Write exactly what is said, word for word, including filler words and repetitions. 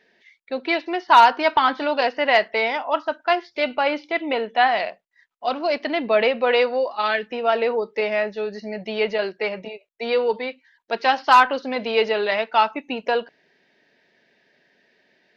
क्योंकि उसमें सात या पांच लोग ऐसे रहते हैं और सबका स्टेप बाय स्टेप मिलता है। और वो इतने बड़े बड़े वो आरती वाले होते हैं जो जिसमें दिए जलते हैं, दि, दिए वो भी पचास साठ उसमें दिए जल रहे हैं, काफी पीतल